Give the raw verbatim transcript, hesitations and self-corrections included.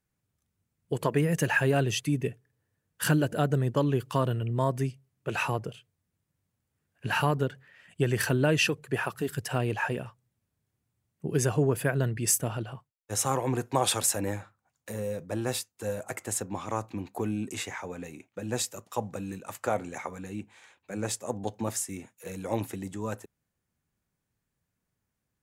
وطبيعة الحياة الجديدة خلت آدم يضل يقارن الماضي بالحاضر، الحاضر يلي خلاه يشك بحقيقة هاي الحياة وإذا هو فعلا بيستاهلها. صار عمري اثني عشر سنة، بلشت أكتسب مهارات من كل إشي حوالي، بلشت أتقبل الأفكار اللي حوالي، بلشت أضبط نفسي، العنف اللي جواتي.